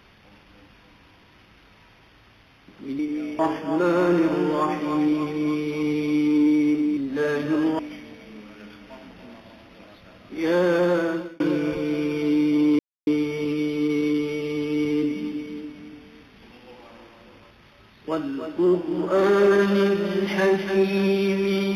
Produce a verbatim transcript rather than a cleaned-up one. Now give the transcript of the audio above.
الرحمن الرحيم يا والقرآن الحكيم